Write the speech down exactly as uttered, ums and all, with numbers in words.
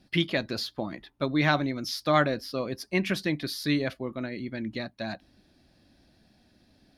peak at this point, but we haven't even started. So it's interesting to see if we're going to even get that.